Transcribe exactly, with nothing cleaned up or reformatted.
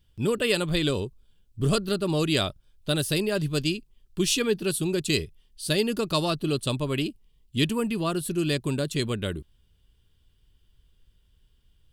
నూట ఎనభైలో, బృహద్రథ మౌర్య తన సైన్యాధిపతి పుష్యమిత్ర శుంగచే సైనిక కవాతులో చంపబడి, ఎటువంటి వారసుడు లేకుండా చేయబడ్డాడు.